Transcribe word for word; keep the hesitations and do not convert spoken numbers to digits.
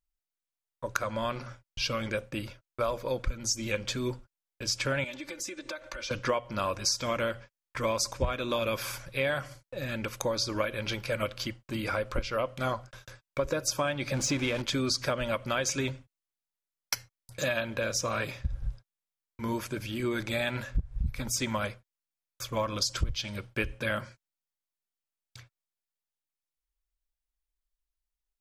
Oh, come on, showing that the valve opens, the N two is turning, and you can see the duct pressure drop now. The starter draws quite a lot of air, and of course the right engine cannot keep the high pressure up now, but that's fine. You can see the N two is coming up nicely, and as I move the view again, you can see my throttle is twitching a bit there.